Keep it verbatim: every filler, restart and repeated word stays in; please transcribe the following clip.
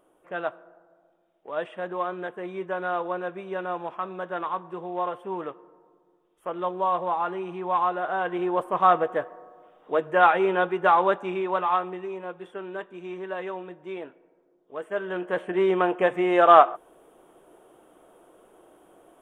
له، وأشهد أن سيدنا ونبينا محمدًا عبده ورسوله صلى الله عليه وعلى آله وصحابته والداعين بدعوته والعاملين بسنته إلى يوم الدين، وسلم تسليمًا كثيرًا.